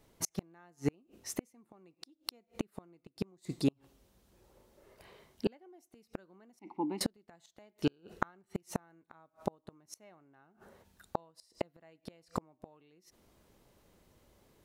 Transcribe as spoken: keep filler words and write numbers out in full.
σκενάζει στη συμφωνική και τη φωνητική μουσική. Λέγαμε στις προηγούμενες εκπομπές ότι τα Shtetl άνθησαν από το Μεσαίωνα ως εβραϊκές κομμοπόλεις